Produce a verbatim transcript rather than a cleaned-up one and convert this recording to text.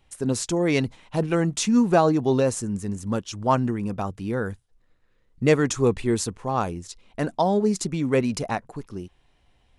The Nestorian had learned two valuable lessons in his much wandering about the earth: never to appear surprised, and always to be ready to act quickly.